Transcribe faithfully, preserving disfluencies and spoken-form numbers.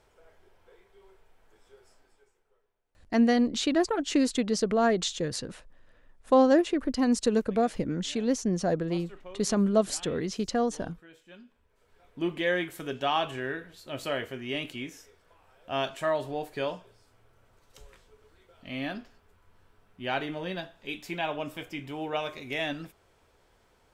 And then she does not choose to disoblige Joseph. For although she pretends to look above him, she listens, I believe, to some love stories he tells her. Lou Gehrig for the Dodgers, I'm sorry, for the Yankees. Uh, Charles Wolfkill. And Yadi Molina, eighteen out of one fifty dual relic again.